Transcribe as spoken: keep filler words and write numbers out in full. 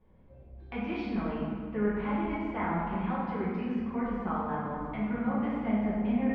Additionally, the repetitive sound can help to reduce cortisol levels and promote a sense of inner